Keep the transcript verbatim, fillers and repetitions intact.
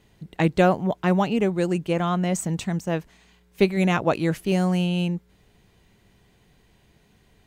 I don't, I want you to really get on this in terms of figuring out what you're feeling,